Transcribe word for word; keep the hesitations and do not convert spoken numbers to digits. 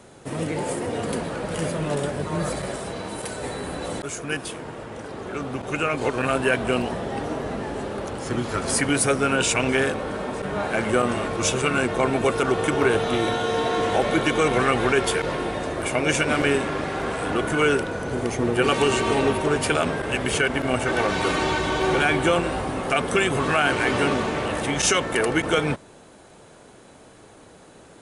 শুনেছি এটা দুঃখজনক ঘটনা যে একজন সিভিল সার্জনের সঙ্গে একজন প্রশাসনের কর্মকর্তা লক্ষ্মীপুরে একটি অপ্রীতিকর ঘটনা ঘটেছে। সঙ্গে সঙ্গে আমি লক্ষ্মীপুরের জেলা প্রশাসনকে অনুরোধ করেছিলাম এই বিষয়টি মীমাংসা করার জন্য। মানে একজন তাৎক্ষণিক ঘটনায় একজন চিকিৎসককে অভিজ্ঞ